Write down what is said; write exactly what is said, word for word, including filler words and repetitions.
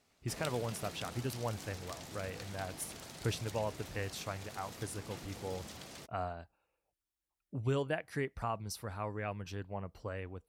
he's kind of a one-stop shop. He does one thing well, right? And that's pushing the ball up the pitch, trying to out-physical people. Uh, will that create problems for how Real Madrid want to play with